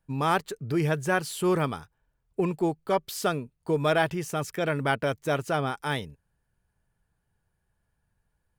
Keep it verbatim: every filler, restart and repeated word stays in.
March दुई हजार सोह्रमा उनको 'कप सङ'को मराठी संस्करणबाट चर्चामा आइन्।